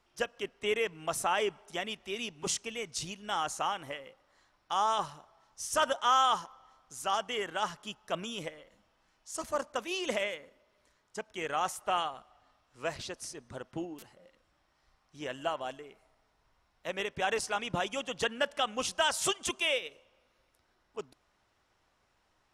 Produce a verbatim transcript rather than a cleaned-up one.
जबकि तेरे मसाइब यानी तेरी मुश्किलें झीलना आसान है। आह सद आह ज़ादे राह की कमी है, सफर तवील है जबकि रास्ता वहशत से भरपूर है। ये अल्लाह वाले ऐ मेरे प्यारे इस्लामी भाइयों जो जन्नत का मुश्दा सुन चुके, वो